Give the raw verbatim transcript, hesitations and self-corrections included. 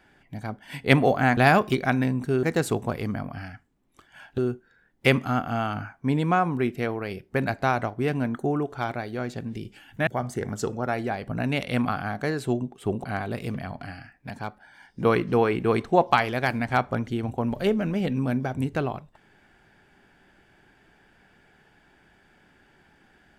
นะครับ เอ็ม โอ อาร์ แล้วอีกอันนึงคือก็จะสูงกว่า เอ็ม แอล อาร์ คือ เอ็ม อาร์ อาร์ Minimum Retail Rate เป็นอัตราดอกเบี้ยเงินกู้ลูกค้ารายย่อยชั้นดีนั่นความเสี่ยงมันสูงกว่ารายใหญ่เพราะนั้นเนี่ย เอ็ม อาร์ อาร์ ก็จะสูงสูงกว่า R และ เอ็ม แอล อาร์ นะครับโดยโดยโดยทั่วไปแล้วกันนะครับบางทีบางคนบอกเอ๊ะมันไม่เห็นเหมือนแบบนี้ตลอด